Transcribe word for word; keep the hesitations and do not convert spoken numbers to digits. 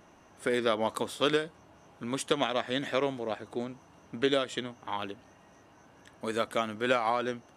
فإذا ماكو صلة المجتمع راح ينحرم وراح يكون بلا شنو عالم، وإذا كان بلا عالم